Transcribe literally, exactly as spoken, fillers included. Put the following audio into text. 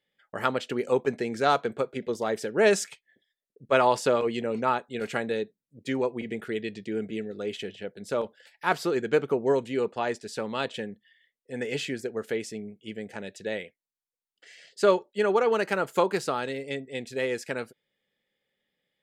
Or how much do we open things up and put people's lives at risk, but also, you know, not, you know, trying to do what we've been created to do and be in relationship. And so absolutely the biblical worldview applies to so much and in the issues that we're facing even kind of today. So, you know, what I want to kind of focus on in, in today is kind of